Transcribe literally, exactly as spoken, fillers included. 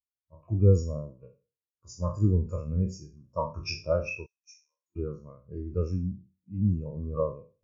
Откуда я знаю, блядь? Посмотри в интернете, там почитай что-то. Я знаю. Я их даже и не ел ни разу.